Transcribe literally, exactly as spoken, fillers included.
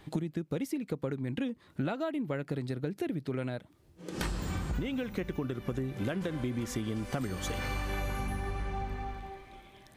குறித்து பரிசீலிக்கப்படும் என்று லகார்டின் வழக்கறிஞர்கள் தெரிவித்துள்ளனர். நீங்கள் கேட்டுக்கொண்டிருப்பது லண்டன் பிபிசியின் தமிழோசை.